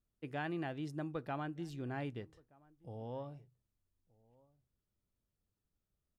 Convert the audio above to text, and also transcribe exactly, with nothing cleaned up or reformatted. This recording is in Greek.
σε κάνει να δεις να που έκαναν της United. Όχι.